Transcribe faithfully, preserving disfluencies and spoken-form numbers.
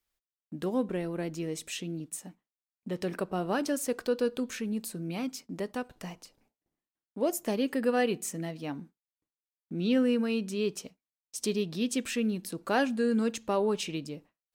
Добрая уродилась пшеница. Да только повадился кто-то ту пшеницу мять да топтать. Вот старик и говорит сыновьям: «Милые мои дети, стерегите пшеницу каждую ночь по очереди,